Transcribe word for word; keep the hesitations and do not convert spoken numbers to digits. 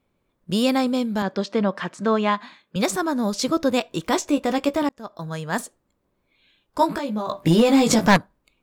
ビーエヌアイ メンバーとしての活動や皆様のお仕事で活かしていただけたらと思います。今回も ビーエヌアイ ジャパン